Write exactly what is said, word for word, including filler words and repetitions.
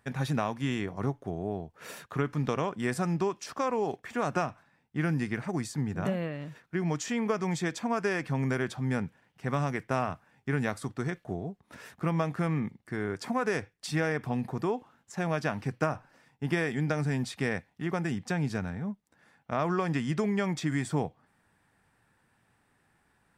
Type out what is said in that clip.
다시 나오기 어렵고 그럴 뿐더러 예산도 추가로 필요하다 이런 얘기를 하고 있습니다. 네. 그리고 뭐 취임과 동시에 청와대 경내를 전면 개방하겠다 이런 약속도 했고 그런 만큼 그 청와대 지하의 벙커도 사용하지 않겠다. 이게 윤 당선인 측의 일관된 입장이잖아요. 아울러 이제 이동영 지휘소